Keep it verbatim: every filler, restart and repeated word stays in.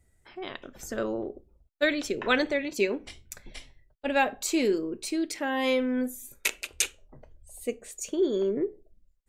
have. So thirty-two. one and thirty-two. What about two? two times sixteen